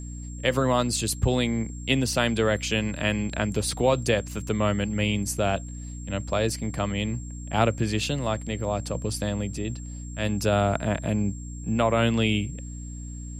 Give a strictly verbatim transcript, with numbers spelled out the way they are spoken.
everyone's just pulling in the same direction, and, and the squad depth at the moment means that, you know, players can come in out of position like Nikolai Topor-Stanley did, and uh, and not only